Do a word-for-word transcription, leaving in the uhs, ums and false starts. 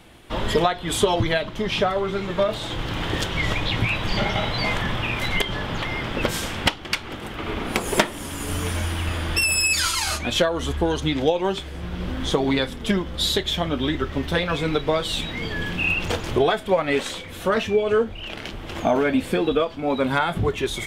So like you saw, we had two showers in the bus. And showers of course need water, so we have two six hundred liter containers in the bus. The left one is fresh water. I already filled it up more than half, which is of